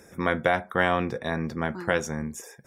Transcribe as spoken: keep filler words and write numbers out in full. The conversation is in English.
my background and my wow. present